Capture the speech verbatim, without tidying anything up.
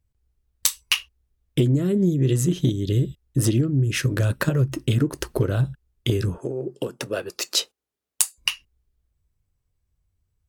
Enyanya ibiri zihiire ziri omu maisho ga karoti erikutukura eriho otubabi tukye.